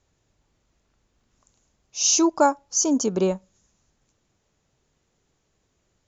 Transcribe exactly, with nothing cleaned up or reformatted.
щука в сентябре